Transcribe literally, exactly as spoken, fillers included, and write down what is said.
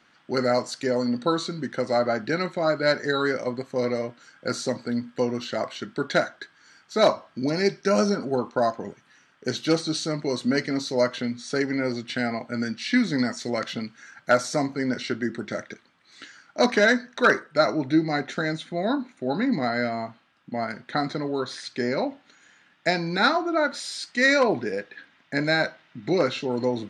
without scaling the person because I've identified that area of the photo as something Photoshop should protect. So when it doesn't work properly, it's just as simple as making a selection, saving it as a channel, and then choosing that selection as something that should be protected. Okay, great. That will do my transform for me, my, uh, my content aware scale. And now that I've scaled it, and that bush or those